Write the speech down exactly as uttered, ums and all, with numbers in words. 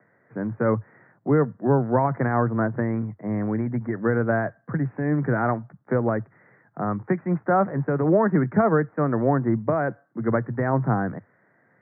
And so we're we're rocking hours on that thing, and we need to get rid of that pretty soon because I don't feel like um, fixing stuff. And so the warranty would cover it, still under warranty, but we go back to downtime.